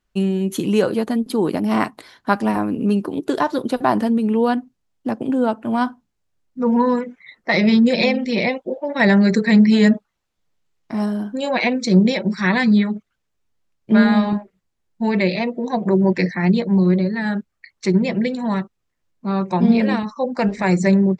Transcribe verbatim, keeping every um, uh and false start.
mình trị liệu cho thân chủ chẳng hạn, hoặc là mình cũng tự áp dụng cho bản thân mình luôn là cũng được đúng không? Đúng rồi. Tại vì như Ừ. em thì em cũng không phải là người thực hành thiền, À, nhưng mà em chánh niệm khá là nhiều. Và ừ, hồi đấy em cũng học được một cái khái niệm mới, đấy là chánh niệm linh hoạt. Ờ, có nghĩa ừ, là không cần phải dành một